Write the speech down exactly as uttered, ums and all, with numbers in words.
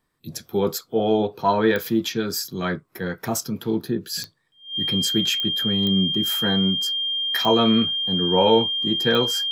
It supports all Power B I features like uh, custom tooltips. You can switch between different column and row details.